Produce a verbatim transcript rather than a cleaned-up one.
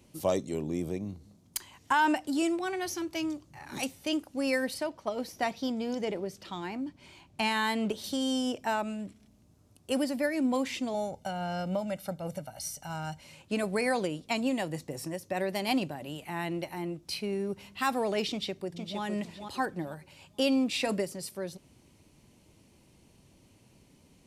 fight you're leaving? Um, you want to know something? I think we're so close that he knew that it was time, and he. Um, It was a very emotional uh, moment for both of us. Uh, you know, rarely, and you know this business better than anybody, and and to have a relationship with relationship one with partner in show business for as